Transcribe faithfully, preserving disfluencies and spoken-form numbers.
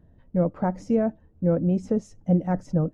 neuropraxia, neuronesis, and axonal